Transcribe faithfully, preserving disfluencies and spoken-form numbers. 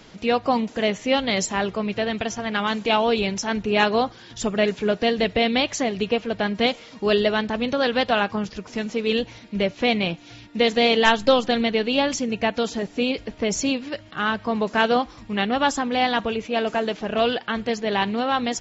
dio concreciones al comité de empresa de Navantia hoy en Santiago sobre el flotel de Pemex, el dique flotante o el levantamiento del veto a la construcción civil de Fene. Desde las dos del mediodía, el sindicato CESIF ha convocado una nueva asamblea en la Policía Local de Ferrol antes de la nueva mesa